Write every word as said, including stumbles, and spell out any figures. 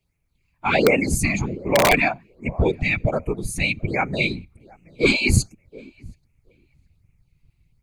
A ele sejam glória e poder para todo sempre. Amém. Eis